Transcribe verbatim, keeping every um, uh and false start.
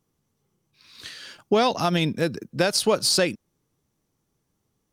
Well, I mean, that's what Satan